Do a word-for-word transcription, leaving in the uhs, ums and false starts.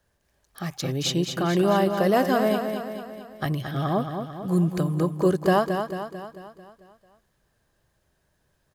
हाचेविशीं काणयो आयकल्यात हांवें आनी हांव गुंतवणूक करतां